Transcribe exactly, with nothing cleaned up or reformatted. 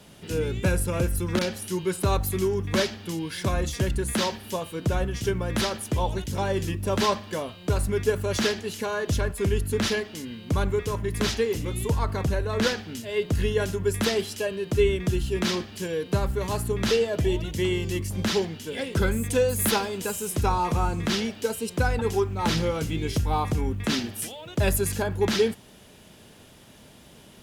Besser als du rappst, du bist absolut wack, du scheiß schlechtes Opfer. Für deinen Stimmeinsatz brauch ich drei Liter Wodka. Das mit der Verständlichkeit scheinst du nicht zu checken. Man wird auch nichts verstehen, würdest du a cappella rappen. Ey Trian, du bist echt eine dämliche Nutte. Dafür hast du im B R B die wenigsten Punkte. Yes. Könnte es sein, dass es daran liegt, dass sich deine Runden anhören wie eine Sprachnotiz? Es ist kein Problem.